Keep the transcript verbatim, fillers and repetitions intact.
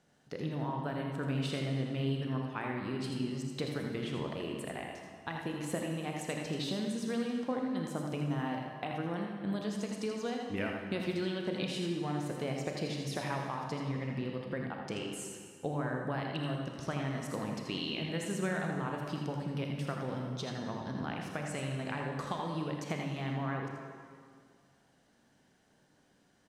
you know, all that information, and it may even require you to use different visual aids in it. I think setting the expectations is really important and something that everyone in logistics deals with. Yeah. You know, if you're dealing with an issue, you want to set the expectations for how often you're going to be able to bring updates or what, you know, the plan is going to be. And this is where a lot of people can get in trouble in general in life by saying, like, I will call you at ten a.m. or I will